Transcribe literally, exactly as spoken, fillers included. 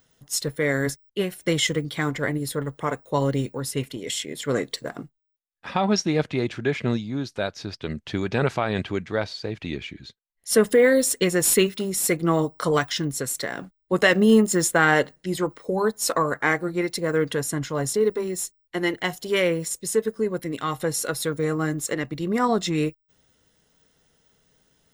to fares if they should encounter any sort of product quality or safety issues related to them. How has the F D A traditionally used that system to identify and to address safety issues? So FAIRS is a safety signal collection system. What that means is that these reports are aggregated together into a centralized database, and then F D A, specifically within the Office of Surveillance and Epidemiology,